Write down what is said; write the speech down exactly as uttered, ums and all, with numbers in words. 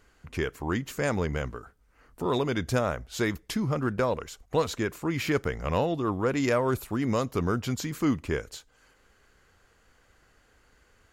kit for each family member. For a limited time, save two hundred dollars, plus get free shipping on all their Ready Hour three-month emergency food kits.